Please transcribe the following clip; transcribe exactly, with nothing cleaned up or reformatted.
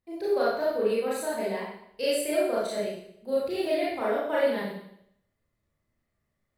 କିନ୍ତୁ ଗତ କୋଡ଼ିଏ ବର୍ଷ ହେଲା ଏ ସେଓ ଗଛରେ ଗୋଟିଏ ହେଲେ ଫଳ ଫଳି ନାହିଁ ।